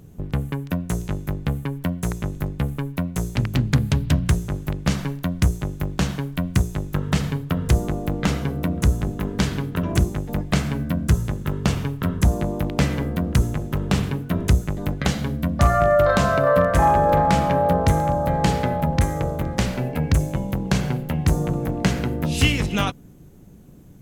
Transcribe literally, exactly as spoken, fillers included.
She's not